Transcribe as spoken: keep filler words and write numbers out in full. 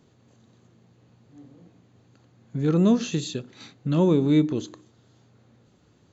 вернувшийся новый выпуск